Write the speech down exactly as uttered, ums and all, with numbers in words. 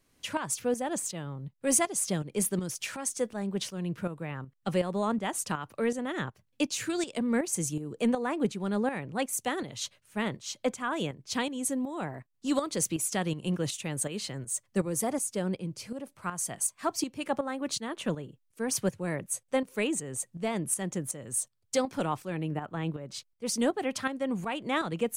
Trust Rosetta Stone. Rosetta Stone is the most trusted language learning program, available on desktop or as an app. It truly immerses you in the language you want to learn, like Spanish, French, Italian, Chinese, and more. You won't just be studying English translations. The Rosetta Stone intuitive process helps you pick up a language naturally, first with words, then phrases, then sentences. Don't put off learning that language. There's no better time than right now to get